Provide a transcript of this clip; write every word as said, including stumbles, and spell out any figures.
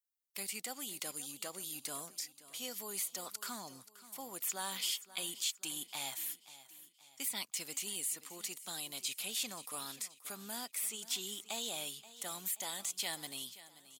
Go to www.purevoice.com forward slash HDF. This activity is supported by an educational grant from Merck C G A A, Darmstadt, Germany.